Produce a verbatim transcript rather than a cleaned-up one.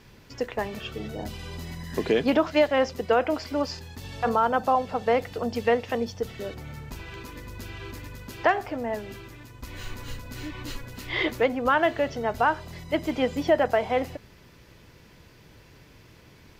müsste klein geschrieben werden. Okay. Jedoch wäre es bedeutungslos, wenn der Mana-Baum verwelkt und die Welt vernichtet wird. Danke, Mary. Wenn die Mana-Göttin erwacht, wird sie dir sicher dabei helfen,